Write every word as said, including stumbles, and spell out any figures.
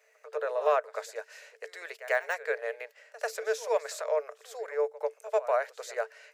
todella laadukas ja, ja tyylikkään näköinen, niin tässä myös Suomessa on suuri joukko vapaaehtoisia